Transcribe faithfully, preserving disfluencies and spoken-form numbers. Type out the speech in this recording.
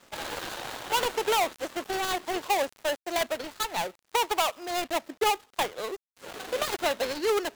One of the blogs is the V I P host for a celebrity hangout. Talk about made-up job titles. You might as well be a unicorn.